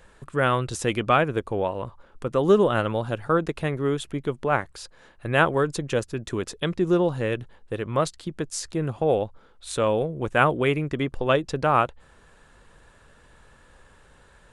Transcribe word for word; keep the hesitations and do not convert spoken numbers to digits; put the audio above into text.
looked round to say goodbye to the koala, but the little animal had heard the kangaroo speak of blacks, and that word suggested to its empty little head that it must keep its skin whole, so, without waiting to be polite to Dot,